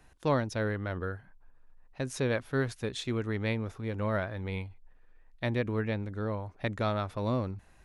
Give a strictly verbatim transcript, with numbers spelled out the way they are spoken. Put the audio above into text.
Florence, I remember, had said at first that she would remain with Leonora and me, and Edward and the girl had gone off alone.